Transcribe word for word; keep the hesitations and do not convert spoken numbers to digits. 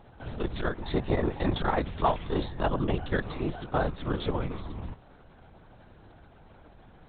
with jerk chicken and dried saltfish that'll make your taste buds rejoice.